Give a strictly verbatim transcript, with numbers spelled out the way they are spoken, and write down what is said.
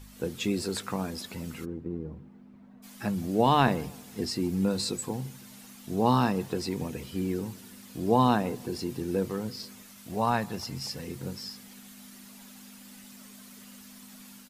that Jesus Christ came to reveal. And why is he merciful? Why does he want to heal? Why does he deliver us? Why does he save us?